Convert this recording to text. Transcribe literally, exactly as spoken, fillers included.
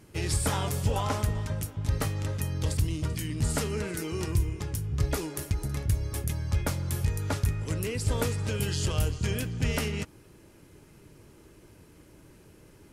Et sa voix transmise d'une solo, renaissance de joie, de paix.